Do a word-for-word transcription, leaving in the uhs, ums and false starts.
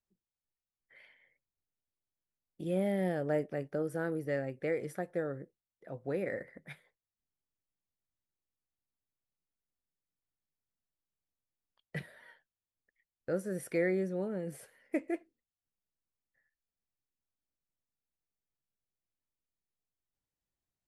Yeah, like like those zombies that like they're it's like they're aware. Those are the scariest ones.